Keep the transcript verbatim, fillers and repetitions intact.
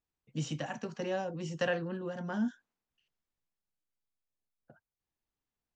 visitar? ¿Te gustaría visitar algún lugar más?